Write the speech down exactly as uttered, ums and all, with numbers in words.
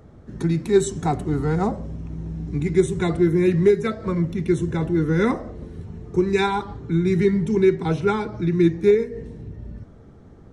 cliquer sur quatre-vingts. Je clique sur quatre-vingts, immédiatement je clique sur quatre-vingts. Quand il y a, il vient tourner page là, il mettait